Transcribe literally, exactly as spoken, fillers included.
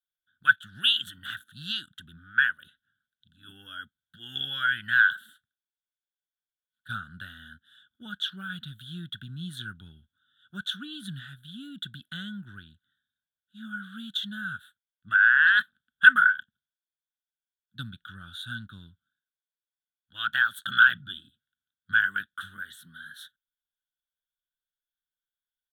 What reason have you to be merry? You're poor enough. Come, then, what right have you to be miserable? What reason have you to be angry? You are rich enough. Bah! Humbug! Don't be cross, uncle. What else can I be? Merry Christmas.